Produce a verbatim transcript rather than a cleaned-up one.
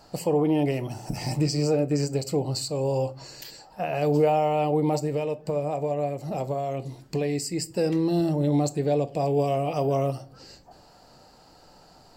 for winning a game. This is uh, this is the truth. So uh, we are we must develop uh, our our play system. We must develop our our